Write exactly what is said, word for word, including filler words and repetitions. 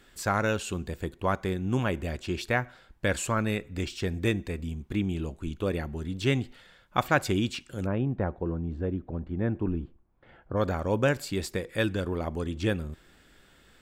țară sunt efectuate numai de aceștia, persoane descendente din primii locuitori aborigeni, aflați aici înaintea colonizării continentului. Rhoda Roberts este elderul aborigen